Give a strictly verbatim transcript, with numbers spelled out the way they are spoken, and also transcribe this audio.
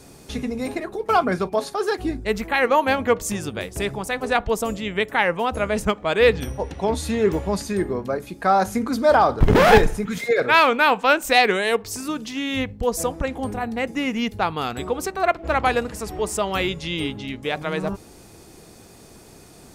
Achei que ninguém queria comprar, mas eu posso fazer aqui. É de carvão mesmo que eu preciso, velho. Você consegue fazer a poção de ver carvão através da parede? Consigo, consigo. Vai ficar cinco esmeraldas. cinco dinheiro. Não, não, falando sério. Eu preciso de poção pra encontrar netherita, mano. E como você tá tra trabalhando com essas poções aí de, de ver através da...